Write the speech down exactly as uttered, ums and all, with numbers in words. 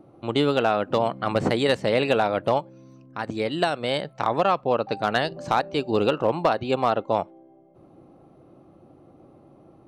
முடிவுகளாகட்டும், நம்ம செய்கிற செயல்களாகட்டும், அது எல்லாமே தவறாக போகிறதுக்கான சாத்தியக்கூறுகள் ரொம்ப அதிகமாக இருக்கும்.